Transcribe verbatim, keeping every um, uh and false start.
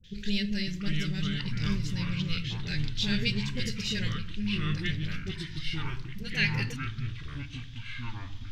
klienta jest bardzo ważna i to on jest najważniejszy, tak? Trzeba wiedzieć, po co to się robi. Trzeba wiedzieć, po co to się robi. No tak.